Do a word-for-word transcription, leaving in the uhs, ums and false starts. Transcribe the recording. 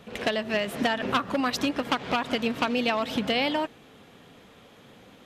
Că le vezi, dar acum știm că fac parte din familia orhideelor.